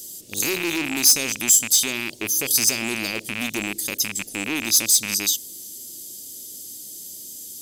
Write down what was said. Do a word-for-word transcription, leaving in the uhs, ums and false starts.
relayer le message de soutien aux forces armées de la République démocratique du Congo et des sensibilisations